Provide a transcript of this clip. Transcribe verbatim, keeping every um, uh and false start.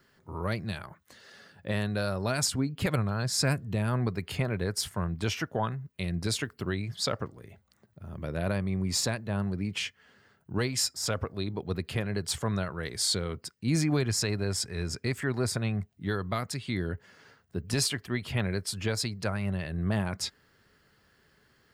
right now. And uh, last week, Kevin and I sat down with the candidates from District one and District three separately. Uh, by that, I mean we sat down with each race separately, but with the candidates from that race. So it's easy way to say this is if you're listening, you're about to hear the District three candidates, Jesse, Diana, and Matt,